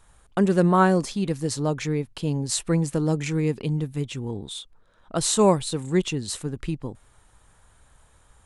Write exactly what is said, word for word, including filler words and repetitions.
Under the mild heat of this luxury of kings springs the luxury of individuals, a source of riches for the people.